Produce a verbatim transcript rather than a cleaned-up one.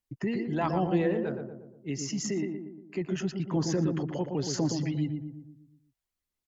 la rend réelle, et si c'est quelque chose qui concerne notre propre sensibilité,